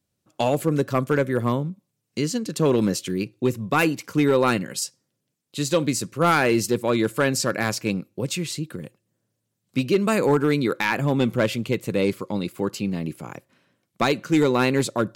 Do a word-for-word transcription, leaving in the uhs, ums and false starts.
all from the comfort of your home, isn't a total mystery with Byte clear aligners. Just don't be surprised if all your friends start asking, what's your secret? Begin by ordering your at-home impression kit today for only fourteen ninety-five dollars. Byte clear aligners are